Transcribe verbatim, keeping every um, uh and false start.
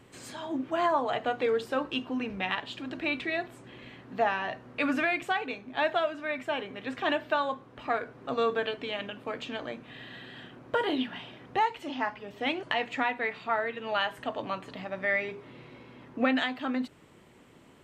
so well. I thought they were so equally matched with the Patriots that it was very exciting. I thought it was very exciting. They just kind of fell apart a little bit at the end, unfortunately. But anyway, back to happier things. I've tried very hard in the last couple months to have a very, when I come into